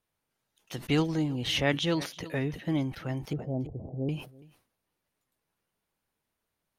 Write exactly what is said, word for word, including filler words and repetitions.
The building is scheduled to open in twenty twenty-three.